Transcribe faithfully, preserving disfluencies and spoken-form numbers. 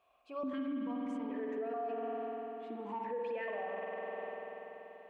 She will have her books and her drawing. She will have her piano.